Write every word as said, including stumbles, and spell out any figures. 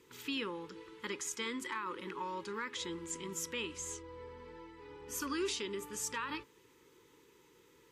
field that extends out in all directions in space. The solution is the static